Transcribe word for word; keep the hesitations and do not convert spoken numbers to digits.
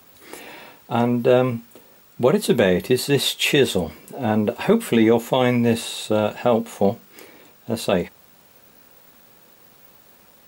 And um, what it's about is this chisel, and hopefully you'll find this uh, helpful. As I say,